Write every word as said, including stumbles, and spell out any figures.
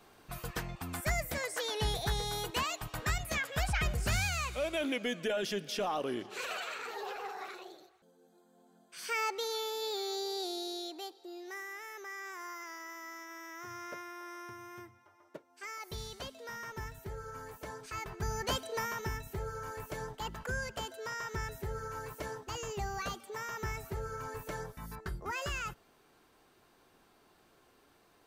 سوسو شيلي ايدك، بمزح مش عن جد. انا اللي بدي اشد شعري. حبيبة ماما حبيبة ماما سوسو، حبوبة ماما سوسو، كتكوتة ماما سوسو، دلوعة ماما سوسو. ولا